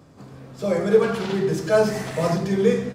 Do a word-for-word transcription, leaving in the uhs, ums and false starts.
So everyone should be discussed positively.